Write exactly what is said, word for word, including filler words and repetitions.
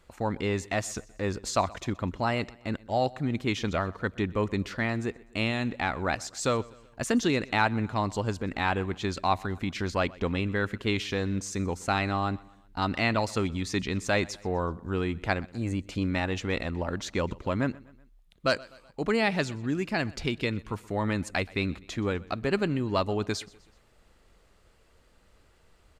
form is S is S O C two compliant, and all communications are encrypted both in transit and at rest. So essentially an admin console has been added, which is offering features like domain verification, single sign-on, um, and also usage insights for really kind of easy team management and large-scale deployment. But OpenAI has really kind of taken performance, I think, to a, a bit of a new level with this